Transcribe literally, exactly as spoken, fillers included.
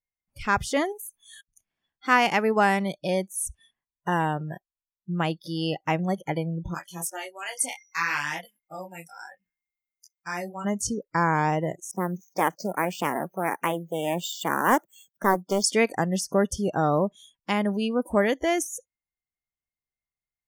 captions. Hi, everyone. It's um Mikey. I'm like editing the podcast, but I wanted to add, oh my God. I wanted to add some stuff to our shadow for Isaiah's shop called District underscore T O. And we recorded this